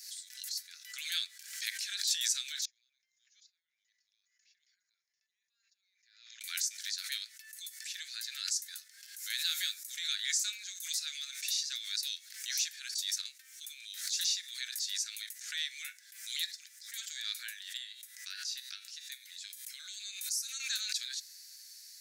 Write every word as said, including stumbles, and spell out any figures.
수가 없습니다. 그러면 백 헤르츠 이상을 지원하는 고주 사용 모니터가 필요할까요? 일반적인 대답으로 말씀드리자면 꼭 필요하지는 않습니다. 왜냐하면 우리가 일상적으로 사용하는 피씨 작업에서 육십 헤르츠 이상 혹은 뭐 칠십오 헤르츠 이상의 프레임을 모니터로 뿌려줘야 할 일이 많지 않기 때문이죠. 결론은 쓰는 데는 전혀